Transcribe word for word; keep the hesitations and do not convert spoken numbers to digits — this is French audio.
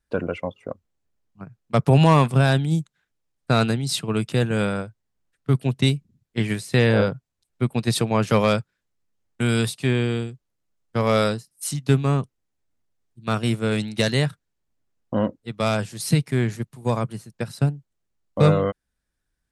t'as de la chance, tu vois. Ouais. Bah, pour moi, un vrai ami, c'est un ami sur lequel euh, je peux compter et je sais Ouais, euh, je peux compter sur moi. Genre, euh, le, ce que, genre euh, si demain il m'arrive euh, une galère, Hum, et bah, je sais que je vais pouvoir appeler cette personne. ouais, Comme ouais.